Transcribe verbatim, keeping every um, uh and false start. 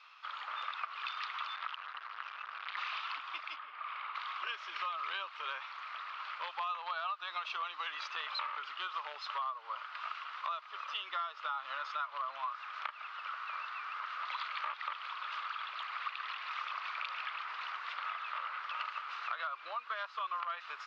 This is unreal today. Oh, by the way, I don't think I'm going to show anybody these tapes because it gives the whole spot away. I'll have fifteen guys down here, and that's not what I want. I got one bass on the right that's